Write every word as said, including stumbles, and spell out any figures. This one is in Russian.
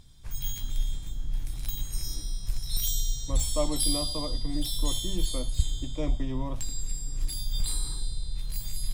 Масштабы финансово-экономического кризиса и темпы его распространения